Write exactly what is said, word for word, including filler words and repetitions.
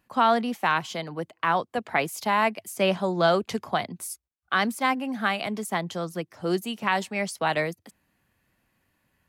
quality fashion without the price tag, say hello to Quince. I'm snagging high-end essentials like cozy cashmere sweaters.